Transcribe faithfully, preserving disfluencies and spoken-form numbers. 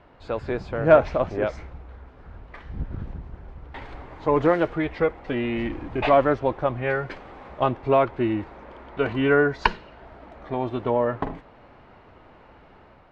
Celsius or yeah, Celsius. Yep. So during the pre-trip, the the drivers will come here, unplug the the heaters, close the door,